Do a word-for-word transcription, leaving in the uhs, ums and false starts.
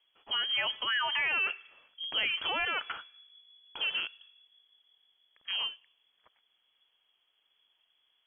我想不要这个，来说了。